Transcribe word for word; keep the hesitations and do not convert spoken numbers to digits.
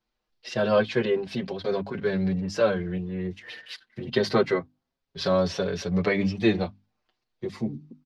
Si à l'heure actuelle, il y a une fille pour se mettre en couple et elle me dit ça, je lui dis, je lui dis casse-toi, tu vois. Ça, ça, ça ne peut pas exister, ça. C'est fou.